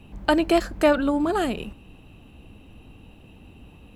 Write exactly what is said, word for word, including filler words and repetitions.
อันนี้แกแกรู้เมื่อไหร่